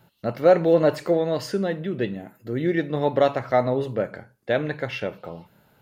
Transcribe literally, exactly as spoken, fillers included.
На Твер було нацьковано сина Дюденя, двоюрідного брата хана Узбека, темника Шевкала.